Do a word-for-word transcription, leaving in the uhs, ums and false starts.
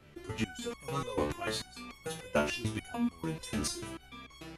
to produce. At lower prices, as productions become more intensive.